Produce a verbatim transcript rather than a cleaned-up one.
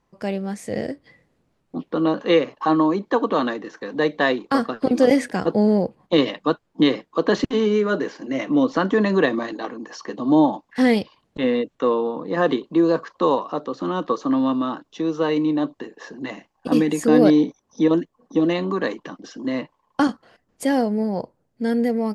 わかります？本当な、ええ、あの、行ったことはないですけど、大体わあ、本かります。当ですか？わおお。ええ、わええ、私はですね、もうさんじゅうねんぐらい前になるんですけども、はい。えっと、やはり留学と、あとその後そのまま駐在になってですね、アえ、メリすごい。カによ、よねんぐらいいたんですね。あ、じゃあもう、何でもわ